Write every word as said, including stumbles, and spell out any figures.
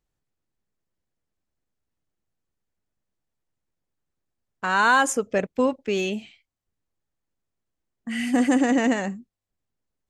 Ah, Super Puppy.